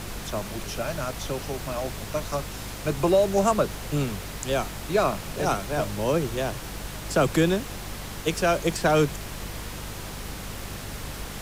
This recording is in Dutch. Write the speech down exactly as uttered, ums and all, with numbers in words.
Het zou moeten zijn. Hij had zo volgens mij al contact gehad met Belal Mohammed. Mm, ja. Ja, ja, ja, mooi. Ja. Het zou kunnen. Ik zou, ik zou het